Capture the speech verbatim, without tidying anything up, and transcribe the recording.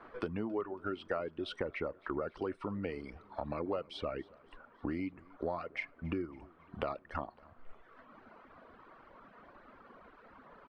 The New Woodworker's Guide to SketchUp directly from me on my website, read watch do dot com.